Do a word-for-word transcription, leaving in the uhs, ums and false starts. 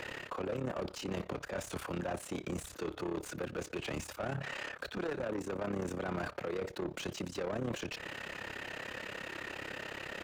kolejny odcinek podcastu Fundacji Instytutu Cyberbezpieczeństwa, który realizowany jest w ramach projektu Przeciwdziałanie przyczyn